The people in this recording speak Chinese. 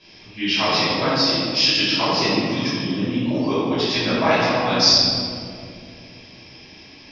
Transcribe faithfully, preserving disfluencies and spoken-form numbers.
与朝鲜关系是指朝鲜民主主义人民共和国之间的外交关系。